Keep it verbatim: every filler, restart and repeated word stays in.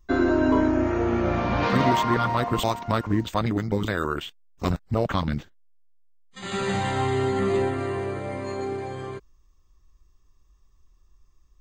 Previously on Microsoft, Mike reads funny Windows errors. Uh, no comment.